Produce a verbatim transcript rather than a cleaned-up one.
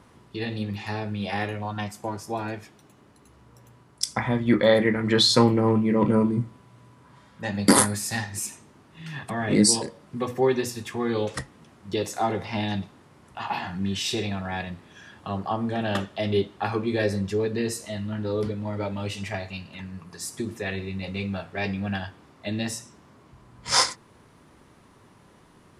You didn't even have me added on Xbox Live. I have you added. I'm just so known you don't know me. That makes no sense. Alright, yes. Well, before this tutorial gets out of hand, uh, me shitting on Raiden, um, I'm gonna end it. I hope you guys enjoyed this and learned a little bit more about motion tracking and the stoof that it in Enigma. Raiden, you wanna end this?